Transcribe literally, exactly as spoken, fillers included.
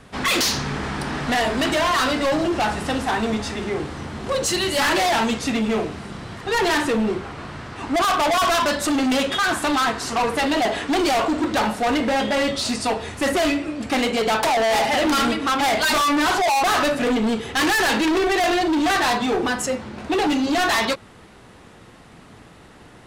Me dia na me do wu class sem sa ni me chiri hi o. Wu chiri dia na ya me chiri hi o. Na ni asem ni. Wa ba wa ba betu me me kan sama chiro se me le me dia kuku damfo ni be be chi so se se kene dia ja ko e ma mi ma me so na so ba be frame ni ana na di mi me le mi ya da di o mate me le mi ya da di